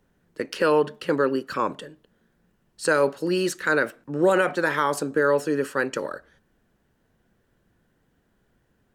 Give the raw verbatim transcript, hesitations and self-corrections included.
that killed Kimberly Compton. So police kind of run up to the house and barrel through the front door.